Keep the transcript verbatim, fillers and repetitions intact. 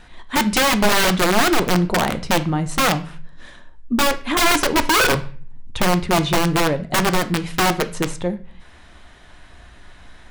I do acknowledge a little inquietude myself. But how is it with you? Turning to his younger and evidently favorite sister.